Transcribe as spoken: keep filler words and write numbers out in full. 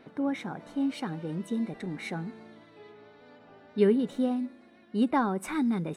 多少天上人间的众生。有一天，一道灿烂的